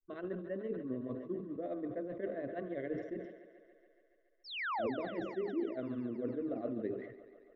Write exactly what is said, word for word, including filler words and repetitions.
معلم ده نجم مطلوب بقى من كذا فرقة تانية غير السيتي. قام راح السيتي قام جوارديولا عض دكة.